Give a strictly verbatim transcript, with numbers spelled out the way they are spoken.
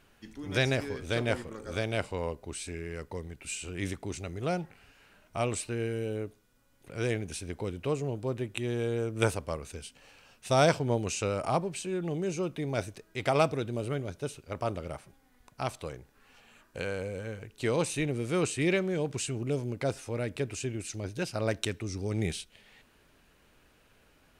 Δεν έχω, δεν, έχω, δεν έχω ακούσει ακόμη τους ειδικούς να μιλάνε. Άλλωστε δεν είναι της ειδικότητός μου, οπότε και δεν θα πάρω θέση. Θα έχουμε όμως άποψη, νομίζω ότι οι, μαθητές, οι καλά προετοιμασμένοι μαθητές πάντα γράφουν. Αυτό είναι. Ε, και όσοι είναι βεβαίως ήρεμοι, όπου συμβουλεύουμε κάθε φορά και τους ίδιους τους μαθητές, αλλά και τους γονείς.